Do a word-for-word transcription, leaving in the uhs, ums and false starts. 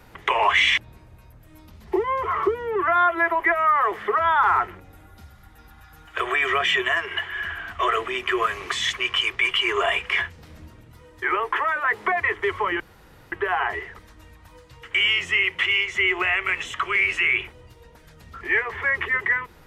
Bosh. Woohoo! Run, little girls, run! Are we rushing in, or are we going sneaky beaky like? You will cry like babies before you die. Easy peasy lemon squeezy. You think you can